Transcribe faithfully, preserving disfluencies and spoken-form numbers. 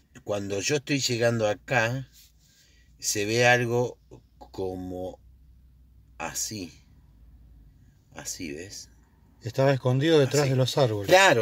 cuando yo estoy llegando acá, se ve algo como así. Así, ¿ves? Estaba escondido detrás así de los árboles. Claro.